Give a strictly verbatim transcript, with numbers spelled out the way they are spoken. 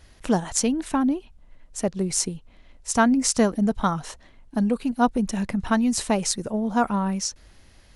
"Flirting, Fanny?" said Lucy, standing still in the path and looking up into her companion's face with all her eyes.